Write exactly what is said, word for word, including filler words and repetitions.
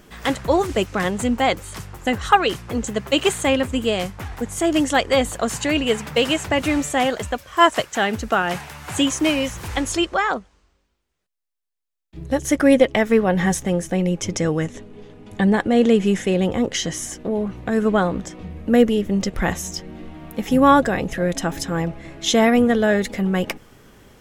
and all the big brands in beds. So hurry into the biggest sale of the year. With savings like this, Australia's biggest bedroom sale is the perfect time to buy. See snooze and sleep well. Let's agree that everyone has things they need to deal with, and that may leave you feeling anxious or overwhelmed, maybe even depressed. If you are going through a tough time, sharing the load can make